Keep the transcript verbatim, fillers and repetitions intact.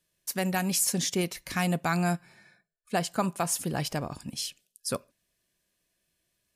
wenn da nichts drin steht, keine Bange. Vielleicht kommt was, vielleicht aber auch nicht. So.